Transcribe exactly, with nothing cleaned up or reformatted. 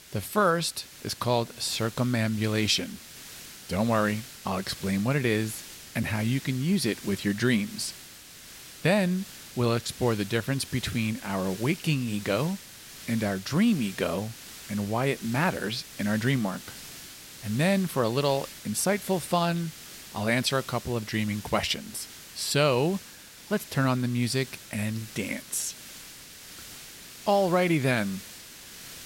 The first is called circumambulation. Don't worry, I'll explain what it is and how you can use it with your dreams. Then we'll explore the difference between our waking ego and our dream ego and why it matters in our dream work. And then for a little insightful fun, I'll answer a couple of dreaming questions. So let's turn on the music and dance. Alrighty then.